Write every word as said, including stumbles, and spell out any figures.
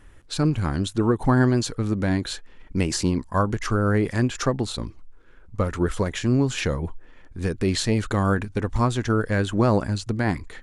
Sometimes the requirements of the banks may seem arbitrary and troublesome, but reflection will show that they safeguard the depositor as well as the bank.